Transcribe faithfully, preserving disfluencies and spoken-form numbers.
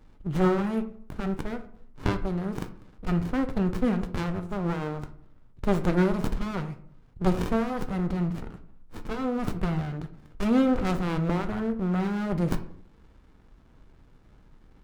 joy, comfort, happiness, and full content out of the world. 'Tis the greatest high, before and infra, fullness band, being as our modern melody.